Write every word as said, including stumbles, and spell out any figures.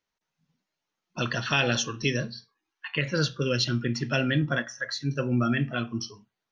Pel que fa a les sortides, aquestes es produeixen principalment per extraccions de bombament per al consum.